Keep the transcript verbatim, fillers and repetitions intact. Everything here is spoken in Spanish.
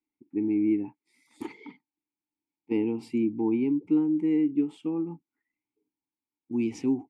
de mi vida. Pero si voy en plan de yo solo, hubiese buscado